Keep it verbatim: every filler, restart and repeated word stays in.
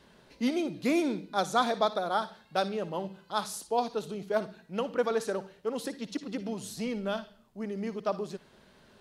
E ninguém as arrebatará da minha mão. As portas do inferno não prevalecerão. Eu não sei que tipo de buzina o inimigo está buzinando.